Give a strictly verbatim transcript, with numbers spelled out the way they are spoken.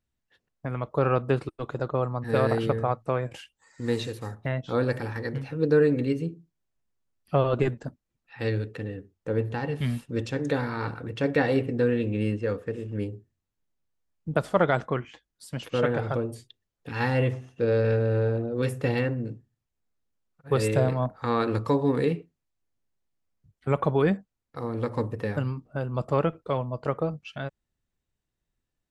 يعني لما الكرة ردت له كده جوه المنطقة راح شاطها ايوه، على الطاير. ماشي يا صاحبي. ماشي. اقول لك على حاجه، انت مم. بتحب الدوري الانجليزي؟ اه جدا. حلو الكلام. طب انت مم. عارف بتشجع بتشجع ايه في الدوري الانجليزي او فرقه مين؟ بتفرج على الكل بس مش بتفرج بشجع على حد. كونس. عارف آه... ويست هام؟ ويست هام اه. اه لقبهم ايه؟ لقبه ايه؟ اه اللقب بتاعه. الم- المطارق أو المطرقة مش عارف.